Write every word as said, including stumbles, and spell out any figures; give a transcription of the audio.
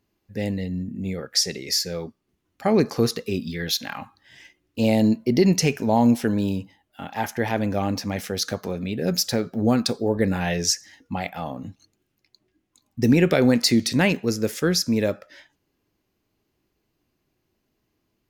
been in New York City, so probably close to eight years now. And it didn't take long for me, uh, after having gone to my first couple of meetups, to want to organize my own. The meetup I went to tonight was the first meetup